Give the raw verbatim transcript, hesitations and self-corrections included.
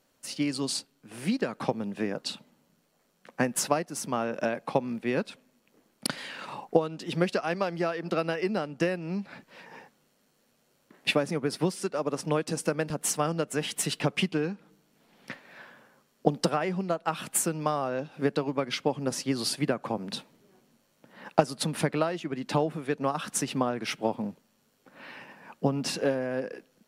Jesus wiederkommen wird, ein zweites Mal äh, kommen wird. Und ich möchte einmal im Jahr eben daran erinnern, denn ich weiß nicht, ob ihr es wusstet, aber das Neue Testament hat zweihundertsechzig Kapitel und dreihundertachtzehn Mal wird darüber gesprochen, dass Jesus wiederkommt. Also zum Vergleich, über die Taufe wird nur achtzig Mal gesprochen. Und äh,